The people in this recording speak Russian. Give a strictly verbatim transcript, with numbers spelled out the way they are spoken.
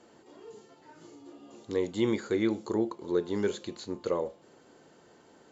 найди михаил круг владимирский централ